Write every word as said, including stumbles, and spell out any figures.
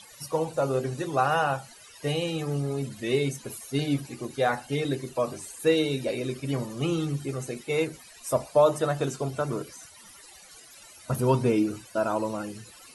os computadores de lá tem um I D específico, que é aquele que pode ser, e aí ele cria um link, não sei o que, só pode ser naqueles computadores. Mas eu odeio dar aula online.